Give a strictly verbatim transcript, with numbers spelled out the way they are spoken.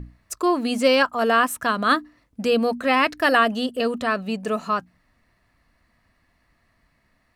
को विजय अलास्कामा डेमोक्र्याटका लागि एउटा विद्रोह